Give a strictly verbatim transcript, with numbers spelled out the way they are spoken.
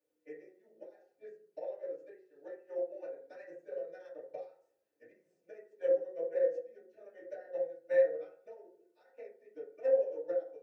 and then you watch this organization, Radio One, and nine seven nine the box, and these snakes that work up there still turn their back on this man. When I know I can't think of no other rapper